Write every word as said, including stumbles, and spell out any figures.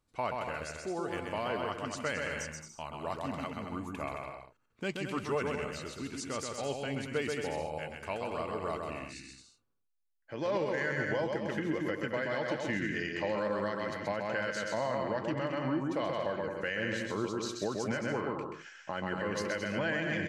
Podcast for and by Rockies fans on Rocky Mountain Rooftop. Thank you for joining us as we discuss all things baseball and Colorado Rockies. Hello and welcome to Affected by Altitude, a Colorado Rockies podcast on Rocky Mountain Rooftop, part of Fans First Sports Network. I'm your host, Evan Lang,